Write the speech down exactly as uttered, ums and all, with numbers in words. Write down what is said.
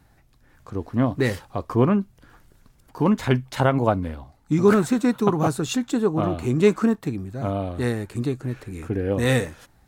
그렇군요. 네. 아, 그거는 그거는 잘 잘한 것 같네요. 이거는 세제 혜택으로 봐서 실제적으로 아. 굉장히 큰 혜택입니다. 아. 예, 굉장히 큰 혜택이에요. 그래요. 네.